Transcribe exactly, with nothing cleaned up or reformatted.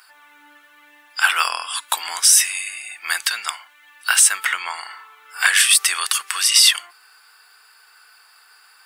Alors commencez maintenant à simplement ajuster votre position.